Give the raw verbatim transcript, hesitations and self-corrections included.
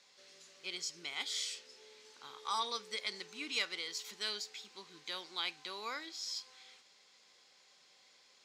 It is mesh. Uh, all of the, and the beauty of it is for those people who don't like doors,